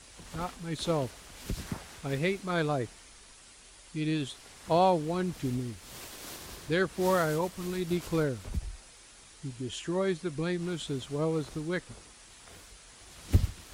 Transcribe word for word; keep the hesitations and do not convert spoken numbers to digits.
not myself. I hate my life. It is all one to me. Therefore I openly declare, He destroys the blameless as well as the wicked.